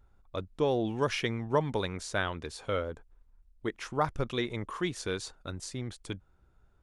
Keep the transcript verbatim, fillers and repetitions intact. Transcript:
A dull, rushing, rumbling sound is heard, which rapidly increases and seems to